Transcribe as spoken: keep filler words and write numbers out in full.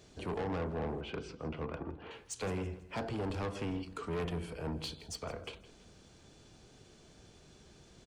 You all my warm wishes until then. Stay happy and healthy, creative and inspired.